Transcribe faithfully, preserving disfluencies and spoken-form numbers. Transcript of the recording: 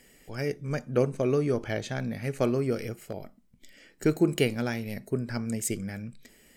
ให้ไม่ don't follow your passion เนี่ยให้ follow your effort คือคุณเก่งอะไรเนี่ยคุณทำในสิ่งนั้น